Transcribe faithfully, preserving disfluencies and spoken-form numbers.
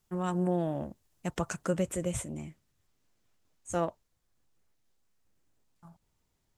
はもう、やっぱ格別ですね。そう。